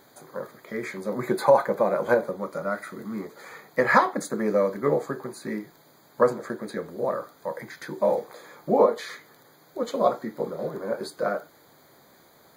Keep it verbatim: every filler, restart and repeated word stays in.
ramifications, and we could talk about at length on what that actually means. It happens to be, though, the good old frequency, resonant frequency of water, or H two O, which, which a lot of people know, I mean, is that